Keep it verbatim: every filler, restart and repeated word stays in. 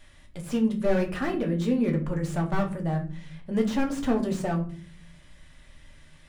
It seemed very kind of a junior to put herself out for them, and the chums told her so.